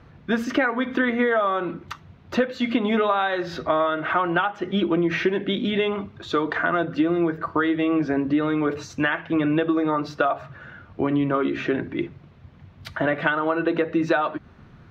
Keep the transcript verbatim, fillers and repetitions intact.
This is kind of week three here on tips you can utilize on how not to eat when you shouldn't be eating. So kind of dealing with cravings and dealing with snacking and nibbling on stuff when you know you shouldn't be. And I kind of wanted to get these out